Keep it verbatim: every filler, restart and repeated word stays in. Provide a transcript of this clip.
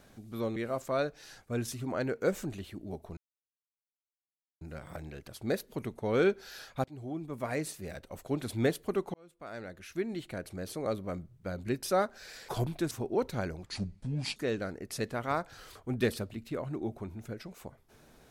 ein besonderer Fall, weil es sich um eine öffentliche Urkunde handelt. Das Messprotokoll hat einen hohen Beweiswert. Aufgrund des Messprotokolls bei einer Geschwindigkeitsmessung, also beim, beim Blitzer, kommt es Verurteilung zu Bußgeldern et cetera. Und deshalb liegt hier auch eine Urkundenfälschung vor.